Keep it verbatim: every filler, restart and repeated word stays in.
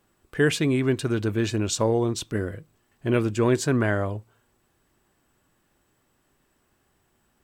piercing even to the division of soul and spirit, and of the joints and marrow,